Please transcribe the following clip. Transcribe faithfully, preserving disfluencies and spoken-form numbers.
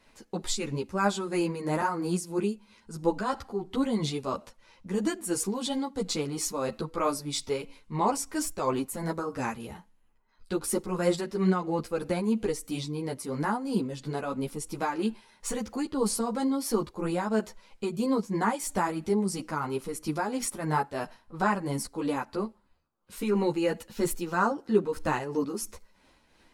обширни плажове и минерални извори с богат културен живот, градът заслужено печели своето прозвище «Морска столица на България». Тук се провеждат много утвърдени престижни национални и международни фестивали, сред които особено се открояват един от най-старите музикални фестивали в страната – Варненско лято, филмовият фестивал «Любовта е лудост»,